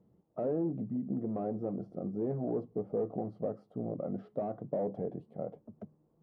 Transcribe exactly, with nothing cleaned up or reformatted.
Allen Gebieten gemeinsam ist ein sehr hohes Bevölkerungswachstum und eine starke Bautätigkeit.